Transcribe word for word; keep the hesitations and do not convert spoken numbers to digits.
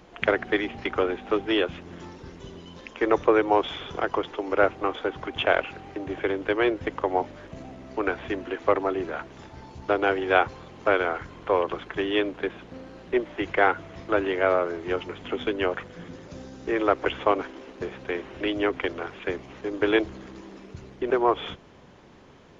característico de estos días, que no podemos acostumbrarnos a escuchar indiferentemente como una simple formalidad. La Navidad para todos los creyentes implica la llegada de Dios nuestro Señor en la persona de este niño que nace en Belén. Y debemos